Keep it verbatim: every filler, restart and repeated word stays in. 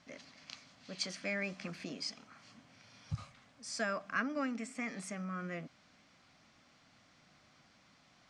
which is very confusing. So I'm going to sentence him on the